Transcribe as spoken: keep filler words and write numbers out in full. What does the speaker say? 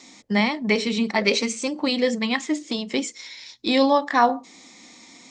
né? Deixa, a gen- deixa as cinco ilhas bem acessíveis e o local